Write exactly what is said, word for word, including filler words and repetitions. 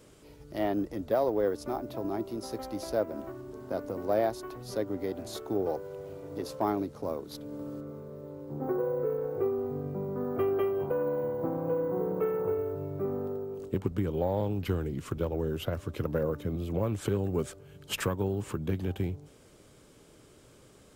And in Delaware, it's not until nineteen sixty-seven that the last segregated school is finally closed. It would be a long journey for Delaware's African Americans, one filled with struggle for dignity,